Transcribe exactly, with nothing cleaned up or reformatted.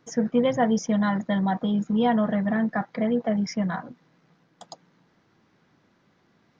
Les sortides addicionals del mateix dia no rebran cap crèdit addicional.